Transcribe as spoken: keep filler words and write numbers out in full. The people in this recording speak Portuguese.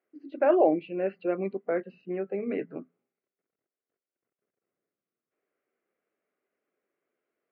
Se estiver longe, né? Se estiver muito perto assim, eu tenho medo.